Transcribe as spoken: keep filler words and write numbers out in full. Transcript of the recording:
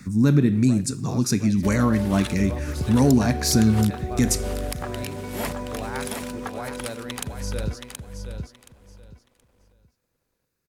limited means. It looks like he's wearing like a Rolex and gets black with white lettering that says